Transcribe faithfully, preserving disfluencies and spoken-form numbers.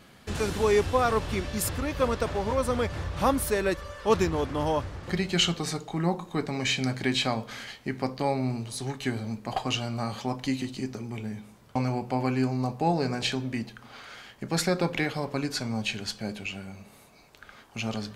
Двоє парубків із криками та погрозами гамселять один одного. Крики, что-то за кулек какой-то мужчина кричал, и потом звуки, похожие на хлопки какие-то были. Он его повалил на пол и начал бить. И после этого приехала полиция минут через пять, уже, уже разбили.